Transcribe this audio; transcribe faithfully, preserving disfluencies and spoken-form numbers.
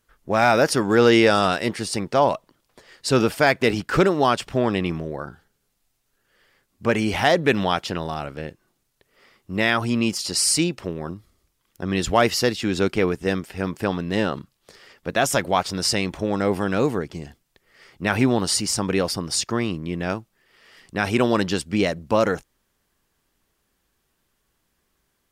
Wow, that's a really uh, interesting thought. So the fact that he couldn't watch porn anymore, but he had been watching a lot of it, now he needs to see porn. I mean, his wife said she was okay with them, him filming them, but that's like watching the same porn over and over again. Now he wants to see somebody else on the screen, you know? Now he don't want to just be at butter